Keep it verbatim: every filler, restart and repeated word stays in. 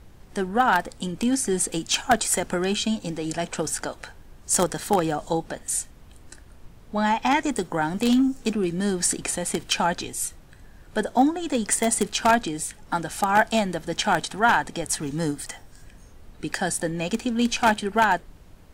The rod induces a charge separation in the electroscope, so the foil opens. When I added the grounding, it removes excessive charges, but only the excessive charges on the far end of the charged rod gets removed. Because the negatively charged rod